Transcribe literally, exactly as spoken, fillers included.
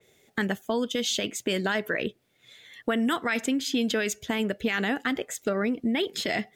and the Folger Shakespeare Library. When not writing, she enjoys playing the piano and exploring nature.